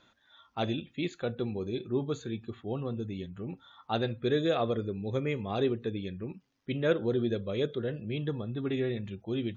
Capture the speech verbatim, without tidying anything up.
அதில் ஃபீஸ் கட்டும்போது ரூபஸ்ரீக்கு ஃபோன் வந்தது என்றும் அதன் பிறகு அவரது முகமே மாறிவிட்டது என்றும் பின்னர் ஒருவித பயத்துடன் மீண்டும் வந்துவிடுகிறேன் என்று கூறிவிட்டு